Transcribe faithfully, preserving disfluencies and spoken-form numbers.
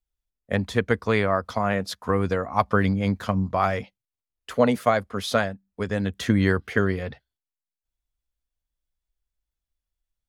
And typically our clients grow their operating income by twenty-five percent within a two-year period.